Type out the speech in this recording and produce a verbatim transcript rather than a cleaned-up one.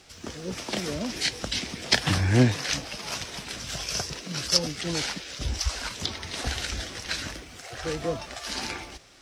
Aha. Okay, go.